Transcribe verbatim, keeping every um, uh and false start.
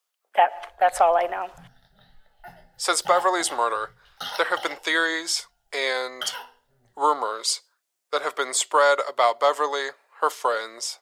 That that's all I know. Since Beverly's murder, there have been theories and rumors that have been spread about Beverly, her friends,